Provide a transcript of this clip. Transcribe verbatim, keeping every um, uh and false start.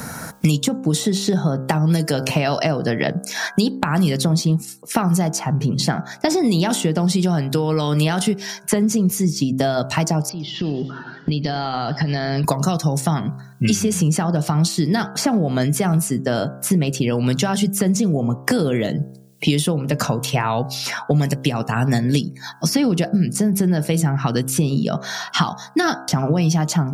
你就不是适合当那个 K O L 的人，你把你的重心放在产品上，但是你要学东西就很多咯，你要去增进自己的拍照技术，你的可能广告投放，一些行销的方式、嗯、那像我们这样子的自媒体人，我们就要去增进我们个人，比如说我们的口条，我们的表达能力，所以我觉得嗯，真的真的非常好的建议哦。好，那想问一下畅